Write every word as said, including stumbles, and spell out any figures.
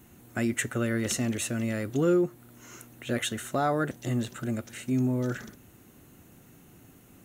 my Utricularia sandersonii blue, which is actually flowered and is putting up a few more